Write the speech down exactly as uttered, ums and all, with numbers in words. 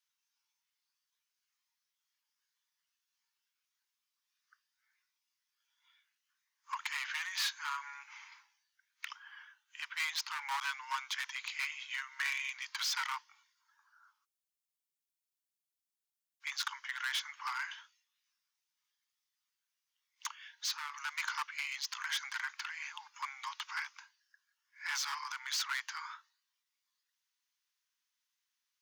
Okay, Felix, um, if we install more than one J D K, you may need to set up pins configuration file. So let me copy installation directory, open Notepad as an administrator.